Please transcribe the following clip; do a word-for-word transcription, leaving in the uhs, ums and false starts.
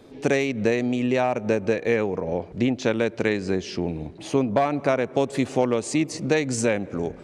trei de miliarde de euro din cele treizeci și unu. Sunt bani care pot fi folosiți, de exemplu,